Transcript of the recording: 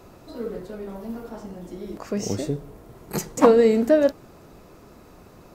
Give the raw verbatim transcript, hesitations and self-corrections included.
점수를 몇 점이라고 생각하시는지. 구십? 저는 인터뷰